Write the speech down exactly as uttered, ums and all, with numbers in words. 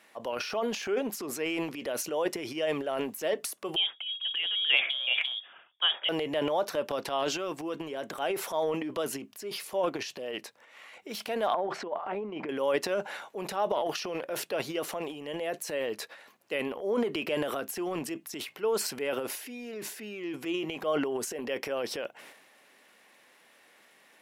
Aber schon schön zu sehen, wie das Leute hier im Land selbstbewusst. In der Nordreportage wurden ja drei Frauen über siebzig vorgestellt. Ich kenne auch so einige Leute und habe auch schon öfter hier von ihnen erzählt. Denn ohne die Generation siebzig plus wäre viel, viel weniger los in der Kirche.